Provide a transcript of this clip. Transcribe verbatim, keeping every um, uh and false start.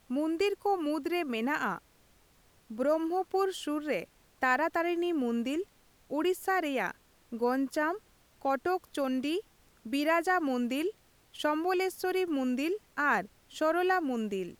ᱢᱩᱱᱫᱤᱨ ᱠᱚ ᱢᱩᱫᱽᱨᱮ ᱢᱮᱱᱟᱜᱼᱟ ᱵᱨᱚᱦᱢᱚᱯᱩᱨ ᱥᱩᱨ ᱨᱮ ᱛᱟᱨᱟᱛᱟᱨᱤᱱᱤ ᱢᱩᱱᱫᱤᱞ, ᱩᱲᱤᱥᱥᱟ ᱨᱮᱭᱟᱜ ᱜᱚᱧᱡᱟᱢ, ᱠᱚᱴᱚᱠ ᱪᱚᱱᱰᱤ, ᱵᱤᱨᱟᱡᱟ ᱢᱩᱱᱫᱤᱞ, ᱥᱚᱢᱵᱚᱞᱮᱥᱣᱚᱨᱤ ᱢᱩᱱᱫᱤᱞ ᱟᱨ ᱥᱚᱨᱚᱞᱟ ᱢᱩᱱᱫᱤᱞ ᱾